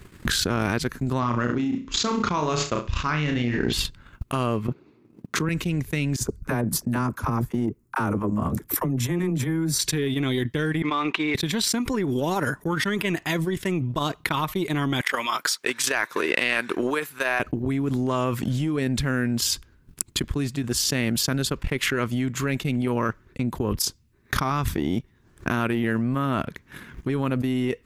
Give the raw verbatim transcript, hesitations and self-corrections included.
uh, as a conglomerate, we some call us the pioneers of drinking things that's not coffee out of a mug. From gin and juice to, you know, your Dirty Monkey to just simply water. We're drinking everything but coffee in our Metro mugs. Exactly. And with that, we would love you interns to please do the same. Send us a picture of you drinking your, in quotes, coffee out of your mug. We want to be